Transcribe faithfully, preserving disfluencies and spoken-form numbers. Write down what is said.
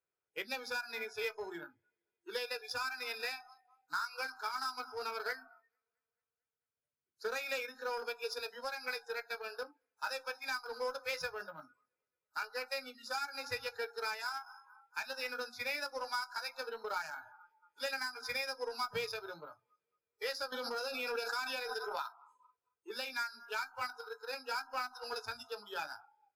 என்ன விசாரணை நீங்க செய்ய போகிறீர்கள்? இல்ல இல்ல விசாரணை இல்ல, நாங்கள் காணாமல் போனவர்கள் சிறையில இருக்கிறவர்கள் பற்றிய சில விவரங்களை திரட்ட வேண்டும், அதை பற்றி நாங்கள் உங்களோடு பேச வேண்டும் என்று நான் கேட்டேன். நீ விசாரணை செய்ய கேட்கிறாயா அல்லது என்னுடன் சிநேகபூர்வமா கதைக்க விரும்புகிறாயா? இல்ல இல்ல நாங்கள் சிநேகபூர்வமா பேச விரும்புறோம். பேச விரும்புறது நீ என்னுடைய காரியாலயத்திற்கு வா. இல்லை நான் யாழ்ப்பாணத்தில் இருக்கிறேன், யாழ்ப்பாணத்தில் உங்களை சந்திக்க முடியாதா?